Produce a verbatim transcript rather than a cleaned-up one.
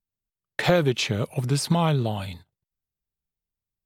Curvature of the smile line.